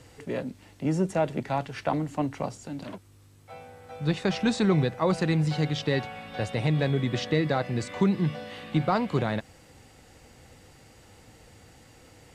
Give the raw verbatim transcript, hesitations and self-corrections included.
werden. Diese Zertifikate stammen von Trust Center. Durch Verschlüsselung wird außerdem sichergestellt, dass der Händler nur die Bestelldaten des Kunden, die Bank oder eine